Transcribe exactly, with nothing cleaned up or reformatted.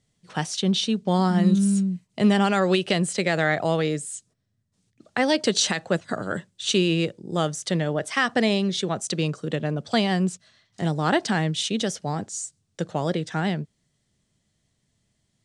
question she wants. Mm. And then on our weekends together, I always, I like to check with her. She loves to know what's happening. She wants to be included in the plans. And a lot of times she just wants the quality time.